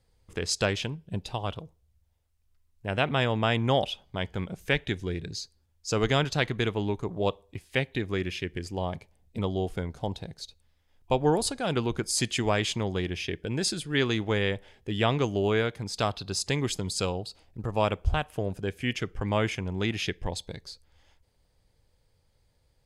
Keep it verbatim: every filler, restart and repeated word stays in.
of their station and title. Now that may or may not make them effective leaders, so we're going to take a bit of a look at what effective leadership is like in a law firm context. But we're also going to look at situational leadership, and this is really where the younger lawyer can start to distinguish themselves and provide a platform for their future promotion and leadership prospects.